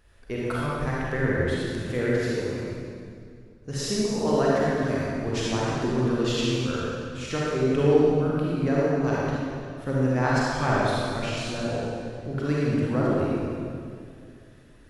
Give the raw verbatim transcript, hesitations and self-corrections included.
It compact barriers to the very ceiling. The single electric lamp which lighted the windowless chamber struck a dull, murky yellow light from the vast piles of precious metal and gleamed ruddily.